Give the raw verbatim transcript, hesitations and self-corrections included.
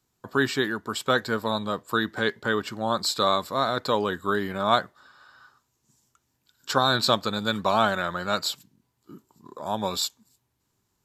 appreciate your perspective on the free pay, pay what you want stuff. I, I totally agree. You know, I trying something and then buying it, I mean, that's almost